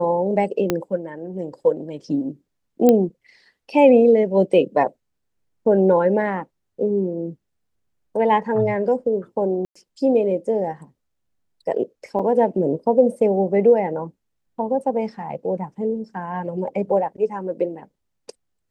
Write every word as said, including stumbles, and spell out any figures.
น้องแบ็กเอนคนนั้นหนึ่งคนในทีมอืมแค่นี้เลยโปรเจกต์แบบคนน้อยมากอืมเวลาทำงานก็คือคนพี่เมเนเจอร์อะค่ะก็เขาก็จะเหมือนเขาเป็นเซลล์ไปด้วยอะเนาะเขาก็จะไปขายโปรดักต์ให้ลูกค้าเนาะไอ้โปรดักต์ที่ทำมันเป็นแบบ